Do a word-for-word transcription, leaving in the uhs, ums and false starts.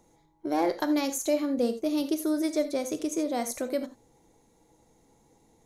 well well, अब next day हम देखते हैं कि सूजी जब जैसे किसी रेस्टोरेंट के